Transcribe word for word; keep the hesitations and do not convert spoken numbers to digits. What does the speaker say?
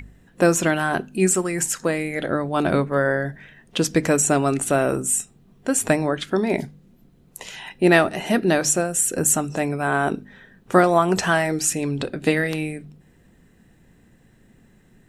Those that are not easily swayed or won over just because someone says, this thing worked for me. You know, hypnosis is something that for a long time seemed very